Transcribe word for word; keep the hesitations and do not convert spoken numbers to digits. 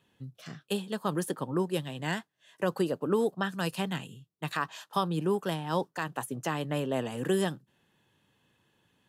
ค่ะเอ๊ะแล้วความรู้สึกของลูกยังไงนะเราคุยกับลูกมากน้อยแค่ไหนนะคะพอมีลูกแล้วการตัดสินใจในหลายๆเรื่อง